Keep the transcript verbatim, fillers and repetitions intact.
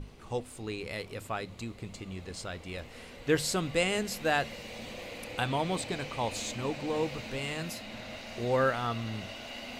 hopefully, if I do continue this idea. There's some bands that I'm almost going to call snow globe bands, or um,